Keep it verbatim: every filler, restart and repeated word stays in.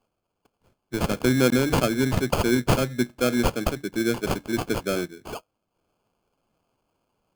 Kısalarının hazır sıktığı kaldıklar yasansa tutuyor da tutuyor da